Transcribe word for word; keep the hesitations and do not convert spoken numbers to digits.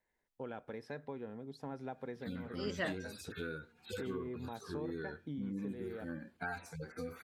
O la presa de pollo, a mí me gusta más la presa de pollo. Exacto. Eh, mazorca y se le